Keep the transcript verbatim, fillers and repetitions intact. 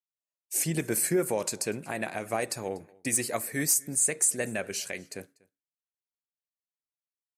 Viele befürworteten eine Erweiterung, die sich auf höchstens sechs Länder beschränkte.